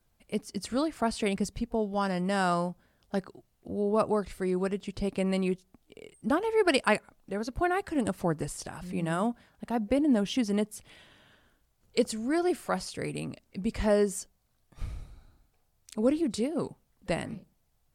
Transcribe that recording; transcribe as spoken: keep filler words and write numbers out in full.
it's it's really frustrating because people want to know, like, well, what worked for you? What did you take? And then you, not everybody, I there was a point I couldn't afford this stuff, mm-hmm. you know? Like, I've been in those shoes, and it's it's really frustrating because what do you do then? Right.